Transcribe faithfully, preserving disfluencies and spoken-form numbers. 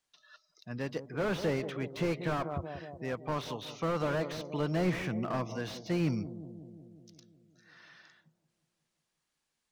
And at verse eight, we take up the apostles' further explanation of this theme.